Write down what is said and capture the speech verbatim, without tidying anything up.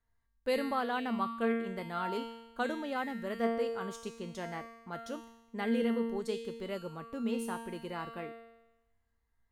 பெரும்பாலான மக்கள் இந்த நாளில் கடுமையான விரதத்தை அனுஷ்டிக்கின்றனர் மற்றும் நள்ளிரவு பூஜைக்குப் பிறகு மட்டுமே சாப்பிடுகிறார்கள்.